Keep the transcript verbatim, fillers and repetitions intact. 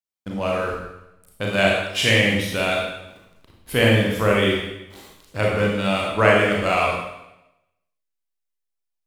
and letter, and that change that Fannie and Freddie have been uh, writing about